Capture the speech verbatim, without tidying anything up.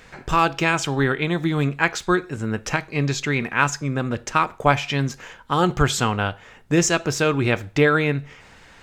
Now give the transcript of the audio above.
podcast where we are interviewing experts in the tech industry and asking them the top questions on persona. This episode, we have Darian.